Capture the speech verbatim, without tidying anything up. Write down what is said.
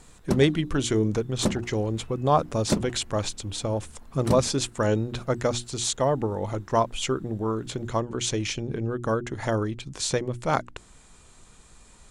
It may be presumed that Mister Jones would not thus have expressed himself unless his friend Augustus Scarborough had dropped certain words in conversation in regard to Harry to the same effect.